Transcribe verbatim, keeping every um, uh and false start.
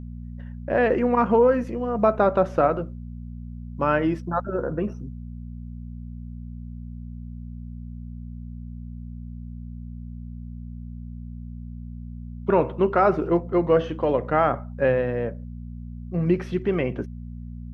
É, e um arroz e uma batata assada. Mas nada bem simples. Pronto, no caso, eu, eu gosto de colocar é, um mix de pimentas.